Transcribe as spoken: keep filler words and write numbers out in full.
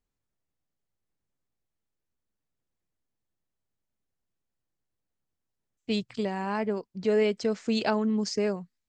Sí, claro. Yo de hecho fui a un museo.